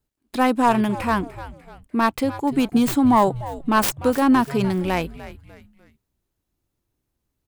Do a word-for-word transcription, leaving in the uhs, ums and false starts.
Driver नोंथां, माथो कभिडनि समाव मास्कबो गानाखै नोंलाय?